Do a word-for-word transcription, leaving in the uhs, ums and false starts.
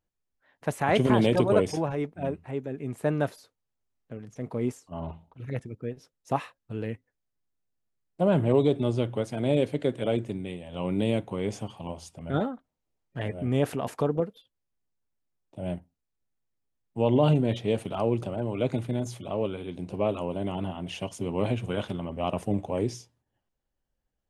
هتشوف فساعتها ان عشان كده نهايته بقول لك هو كويسه. هيبقى مم. هيبقى الانسان نفسه. لو الانسان كويس اه كل حاجه هتبقى كويسه، صح ولا ايه؟ تمام، هي وجهة نظر كويسه، يعني هي فكره قرايه النيه، لو النيه كويسه خلاص تمام. اه، ما هي تمام. النية في الافكار برضه. تمام. والله ماشي، هي في الاول تمام، ولكن في ناس في الاول الانطباع الاولاني عنها عن الشخص بيبقى وحش، وفي الاخر لما بيعرفوهم كويس